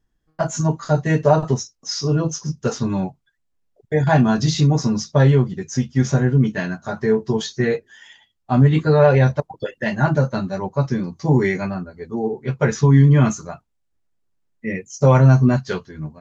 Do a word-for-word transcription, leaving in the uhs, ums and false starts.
発の過程と、あと、それを作ったその、オッペンハイマー自身もそのスパイ容疑で追及されるみたいな過程を通して、アメリカがやったことは一体何だったんだろうかというのを問う映画なんだけど、やっぱりそういうニュアンスが、えー伝わらなくなっちゃうというのが、